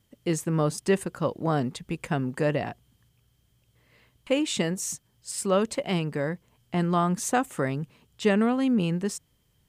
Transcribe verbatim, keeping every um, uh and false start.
is the most difficult one to become good at. Patience, slow to anger, and long-suffering generally mean the